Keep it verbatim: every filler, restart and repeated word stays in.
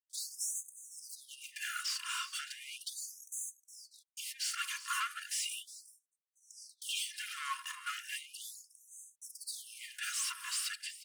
Pessimistic.